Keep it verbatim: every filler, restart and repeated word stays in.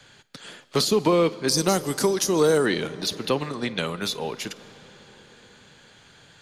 The suburb is an agricultural area and is predominantly known as Orchard.